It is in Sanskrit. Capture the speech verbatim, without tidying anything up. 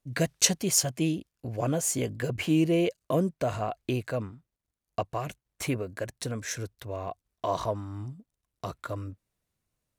गच्छति सति वनस्य गभीरे अन्तः एकम् अपार्थिवगर्जनं श्रुत्वा अहम् अकम्पे।